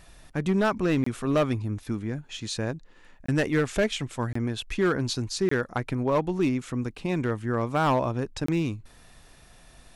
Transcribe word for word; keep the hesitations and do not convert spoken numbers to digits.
"I do not blame you for loving him, Thuvia," she said, "and that your affection for him is pure and sincere I can well believe from the candor of your avowal of it to me."